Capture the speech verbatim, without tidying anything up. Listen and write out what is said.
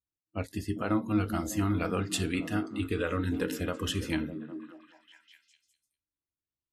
Participaron con la canción La Dolce Vita y quedaron en tercera posición.